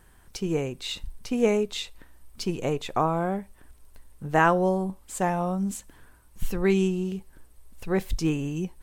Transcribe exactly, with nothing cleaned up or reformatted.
th, th, thr, vowel sounds, three, thrifty,